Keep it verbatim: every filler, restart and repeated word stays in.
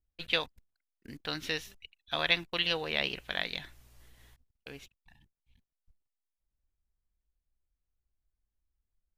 yo. Entonces, ahora en julio voy a ir para allá. a visitar.